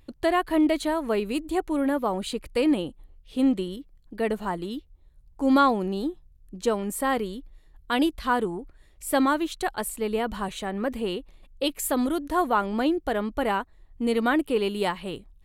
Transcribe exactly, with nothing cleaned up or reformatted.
उत्तराखंडच्या वैविध्यपूर्ण वांशिकतेने हिंदी, गढवाली, कुमाऊनी, जौनसारी आणि थारू समाविष्ट असलेल्या भाषांमध्ये एक समृद्ध वाङ्मयीन परंपरा निर्माण केलेली आहे.